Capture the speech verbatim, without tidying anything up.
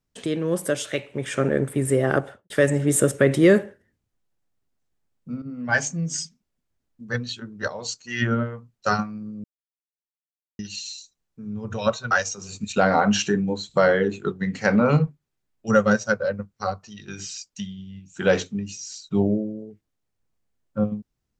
stehen muss, das schreckt mich schon irgendwie sehr ab. Ich weiß nicht, wie ist das bei dir? Hm, Meistens, wenn ich irgendwie ausgehe, dann ich nur dorthin weiß, dass ich nicht lange anstehen muss, weil ich irgendwen kenne. Oder weil es halt eine Party ist, die vielleicht nicht so ähm,